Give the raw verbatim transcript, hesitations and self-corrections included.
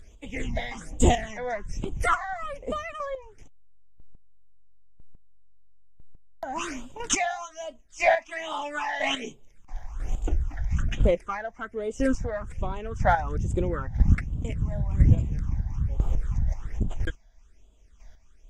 It works. It died! Finally! Kill the chicken already! Okay, final preparations for our final trial, which is gonna work. It will work.